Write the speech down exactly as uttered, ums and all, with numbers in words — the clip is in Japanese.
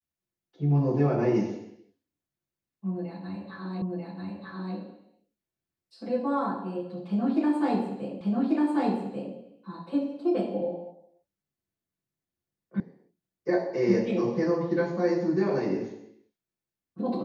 着物ではないです。それは、えっと、手のひらサイズで手のひらサイズで、あ、手手でこういや、えっと、手のひらサイズではないです。